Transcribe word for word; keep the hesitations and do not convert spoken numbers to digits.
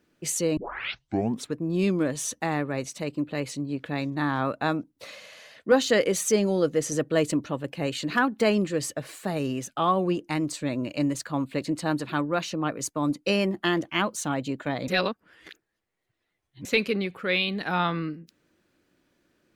seeing with numerous air raids taking place in Ukraine now. Um, Russia is seeing all of this as a blatant provocation. How dangerous a phase are we entering in this conflict in terms of how Russia might respond in and outside Ukraine? Hello. I think in Ukraine, um,